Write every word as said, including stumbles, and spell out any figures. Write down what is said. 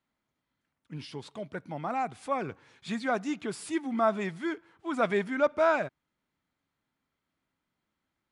Une chose complètement malade, folle. Jésus a dit que si vous m'avez vu, vous avez vu le Père.